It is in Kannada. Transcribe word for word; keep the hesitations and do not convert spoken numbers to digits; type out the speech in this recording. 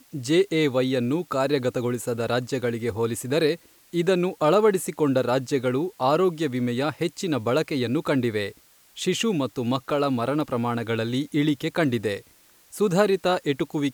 ಜೆಎವೈಯನ್ನು ಕಾರ್ಯಗತಗೊಳಿಸದ ರಾಜ್ಯಗಳಿಗೆ ಹೋಲಿಸಿದರೆ, ಇದನ್ನು ಅಳವಡಿಸಿಕೊಂಡ ರಾಜ್ಯಗಳು ಆರೋಗ್ಯ ವಿಮೆಯ ಹೆಚ್ಚಿನ ಬಳಕೆಯನ್ನು ಕಂಡಿವೆ, ಶಿಶು ಮತ್ತು ಮಕ್ಕಳ ಮರಣ ಪ್ರಮಾಣಗಳಲ್ಲಿ ಇಳಿಕೆ ಕಂಡಿದೆ, ಸುಧಾರಿತ ಎಟುಕುವಿಕೆ